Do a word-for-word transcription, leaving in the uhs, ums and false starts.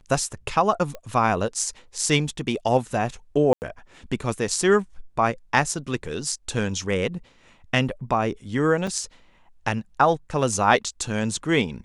Thus, the color of violets seems to be of that order, because their syrup by acid liquors turns red, and by Uranus, an alkalizite turns green.